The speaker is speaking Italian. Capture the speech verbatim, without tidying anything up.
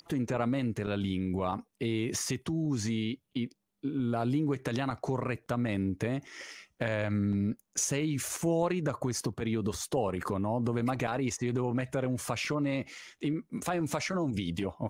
interamente la lingua, e se tu usi il, la lingua italiana correttamente ehm, sei fuori da questo periodo storico, no? Dove magari se io devo mettere un fascione, fai un fascione a un video, ok?